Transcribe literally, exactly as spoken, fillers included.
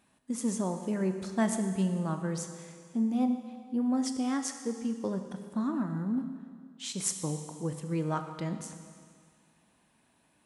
This is all very pleasant being lovers, and then you must ask the people at the farm. She spoke with reluctance.